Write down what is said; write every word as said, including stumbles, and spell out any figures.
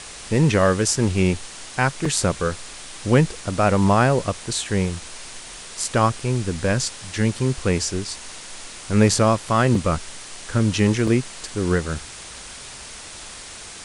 Then Jarvis and he, after supper, went about a mile up the stream, stalking the best drinking places, and they saw a fine buck come gingerly to the river.